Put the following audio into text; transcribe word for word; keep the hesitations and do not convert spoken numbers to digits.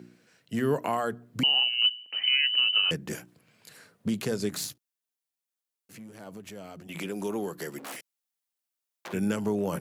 You are dead because if you have a job and you get them to go to work every day, the number one.